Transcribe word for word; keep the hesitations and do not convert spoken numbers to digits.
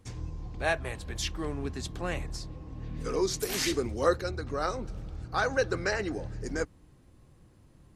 Batman's been screwing with his plans. Do those things even work underground? I read the manual. It never...